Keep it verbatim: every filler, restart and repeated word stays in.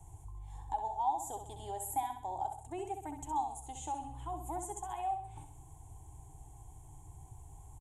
I will also give you a sample of three different tones to show you how versatile